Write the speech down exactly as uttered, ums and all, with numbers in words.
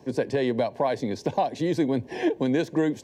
that tell you about pricing of stocks. Usually when, when this group